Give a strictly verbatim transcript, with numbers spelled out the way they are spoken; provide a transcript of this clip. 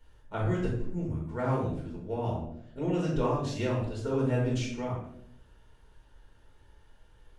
I heard the puma growling through the wall, and one of the dogs yelped as though it had been struck.